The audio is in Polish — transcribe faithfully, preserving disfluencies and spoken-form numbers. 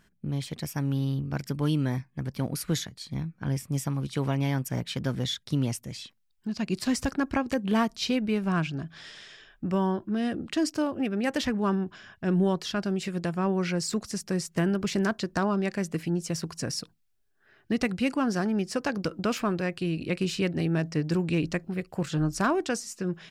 My się czasami bardzo boimy nawet ją usłyszeć, nie? Ale jest niesamowicie uwalniająca, jak się dowiesz, kim jesteś. No tak, i co jest tak naprawdę dla ciebie ważne. Bo my często, nie wiem, ja też jak byłam młodsza, to mi się wydawało, że sukces to jest ten, no bo się naczytałam, jaka jest definicja sukcesu. No i tak biegłam za nim i co tak do, doszłam do jakiej, jakiejś jednej mety, drugiej i tak mówię, kurczę, no cały czas jestem